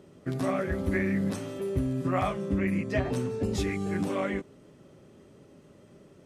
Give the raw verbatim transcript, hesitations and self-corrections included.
for you, baby, from Trinidad. Chicken for you.